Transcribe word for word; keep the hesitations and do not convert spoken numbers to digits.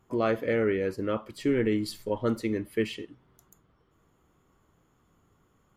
wildlife areas and opportunities for hunting and fishing.